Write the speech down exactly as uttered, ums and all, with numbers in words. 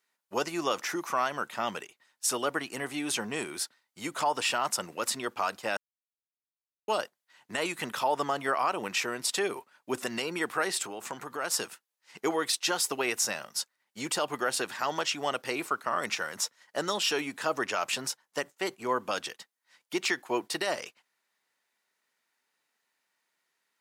Whether you love true crime or comedy, celebrity interviews or news, you call the shots on what's in your podcast. What? Now you can call them on your auto insurance too, with the Name Your Price tool from Progressive. It works just the way it sounds. You tell Progressive how much you want to pay for car insurance, and they'll show you coverage options that fit your budget. Get your quote today